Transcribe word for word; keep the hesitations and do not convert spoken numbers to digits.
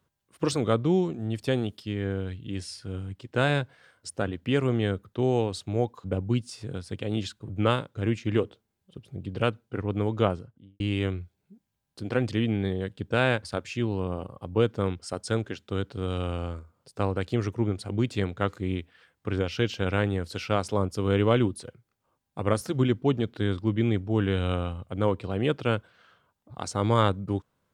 В прошлом году нефтяники из э, Китая стали первыми, кто смог добыть э, с океанического дна горючий лед, собственно, гидрат природного газа. И центральное телевидение Китая сообщило об этом с оценкой, что это стало таким же крупным событием, как и произошедшая ранее в США сланцевая революция. Образцы были подняты с глубины более одного километра, а сама